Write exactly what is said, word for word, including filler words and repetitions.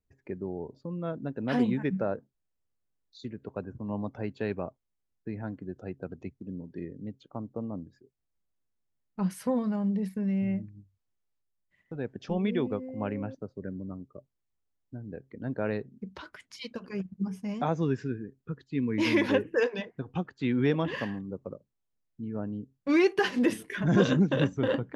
ですけど、そんな、なんか鍋はいはい。茹でた汁とかでそのまま炊いちゃえば、炊飯器で炊いたらできるので、めっちゃ簡単なんですよ。あ、そうなんですね。うん。ただやっぱ調味料が困りまええした、それもなんか。なんだっけ、なんかあれ、パクチーとかいりません？ あ、そうです、そうです。パクチーもいるんで、いますよね。なんかパクチー植えましたもんだから、庭に。植えたんですか？そうそうそう、パク